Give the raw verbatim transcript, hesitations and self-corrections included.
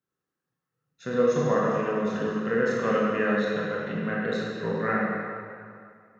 She is also part of University of British Columbia's Conducting Medicine program.